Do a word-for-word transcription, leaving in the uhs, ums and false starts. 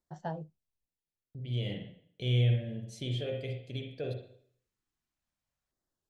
ahí. Bien. Em, sí, yo de que es criptos.